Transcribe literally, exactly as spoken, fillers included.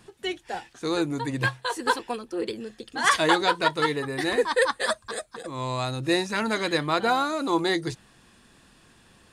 ってきた。そこで塗ってきた。すぐそこのトイレに塗ってきました。あ、よかった、トイレでね。もうあの電車の中でまだのメイク